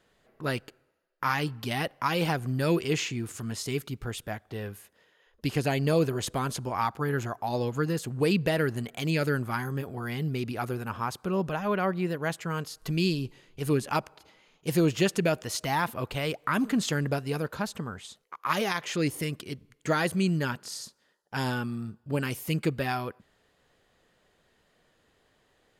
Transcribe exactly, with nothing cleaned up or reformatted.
like, I get, I have no issue from a safety perspective because I know the responsible operators are all over this, way better than any other environment we're in, maybe other than a hospital. But I would argue that restaurants, to me, if it was up, if it was just about the staff, okay, I'm concerned about the other customers. I actually think it drives me nuts um, when I think about